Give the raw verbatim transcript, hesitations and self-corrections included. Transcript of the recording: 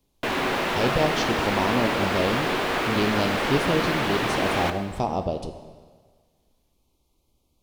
Heiberg schrieb Romane und Novellen, in denen seine vielfältigen Lebenserfahrungen verarbeitet